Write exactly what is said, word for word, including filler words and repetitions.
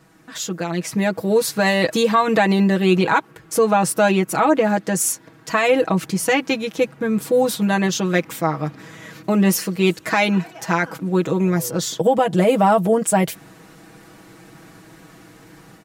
Ach, schon gar nichts mehr groß, weil die hauen dann in der Regel ab. So war es da jetzt auch. Der hat das Teil auf die Seite gekickt mit dem Fuß und dann ist er weggefahren. Und es vergeht kein Tag, wo irgendwas ist. Robert Leyva wohnt seit